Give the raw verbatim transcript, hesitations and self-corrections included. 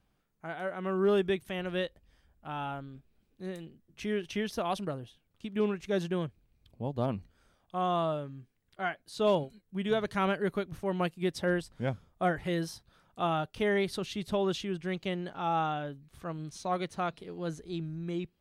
I, I'm a really big fan of it. Um, and cheers, cheers to Awesome Brothers. Keep doing what you guys are doing. Well done. Um, all right, so we do have a comment real quick before Mikey gets hers. Yeah. Or his. Uh, Carrie, so she told us she was drinking uh, from Saugatuck. It was a maple.